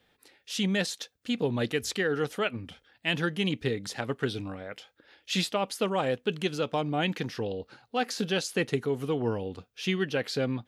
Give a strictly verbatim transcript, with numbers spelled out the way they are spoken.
She missed people might get scared or threatened, and her guinea pigs have a prison riot. She stops the riot but gives up on mind control. Lex suggests they take over the world. She rejects him.